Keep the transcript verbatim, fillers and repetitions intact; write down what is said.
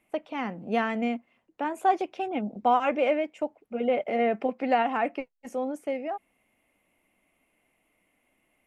Da Ken. Yani ben sadece Ken'im. Barbie evet çok böyle, eee, popüler. Herkes onu seviyor